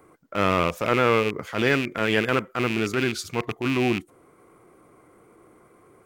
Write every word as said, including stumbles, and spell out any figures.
آه فانا حاليا، آه يعني انا انا بالنسبه لي الاستثمار ده كله